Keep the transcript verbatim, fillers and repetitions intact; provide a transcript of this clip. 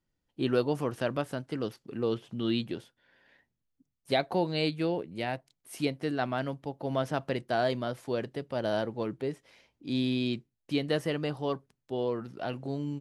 y luego forzar bastante los, los nudillos. Ya con ello, ya sientes la mano un poco más apretada y más fuerte para dar golpes y tiende a ser mejor por algún